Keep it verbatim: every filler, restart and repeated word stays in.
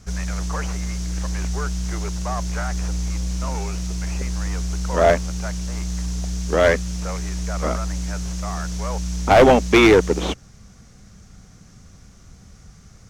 And of course, he, from his work with Bob Jackson, he knows the machinery of the course right. and the technique. Right. So he's got right. a running head start. Well, I won't be here for the